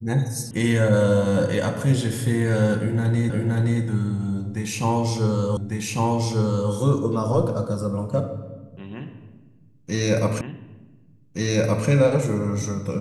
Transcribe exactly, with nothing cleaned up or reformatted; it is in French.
net. Et, euh, et après, j'ai fait euh, une année, une année de, d'échange, euh, d'échange euh, re au Maroc, à Casablanca. Mhm. Et après, Mhm. et après là, je, je,